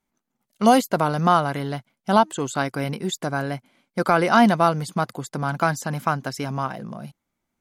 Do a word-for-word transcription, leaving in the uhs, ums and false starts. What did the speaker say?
Loistavalle maalarille ja lapsuusaikojeni ystävälle, joka oli aina valmis matkustamaan kanssani fantasiamaailmoihin.